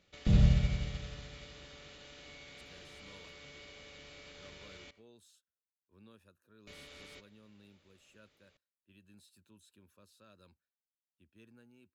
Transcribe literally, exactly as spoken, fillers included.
Трамвай уполз, вновь открылась заслоненная им площадка перед институтским фасадом. Теперь на ней